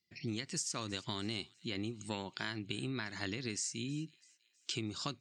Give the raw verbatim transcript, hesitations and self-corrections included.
نیت صادقانه، یعنی واقعا به این مرحله رسید که میخواد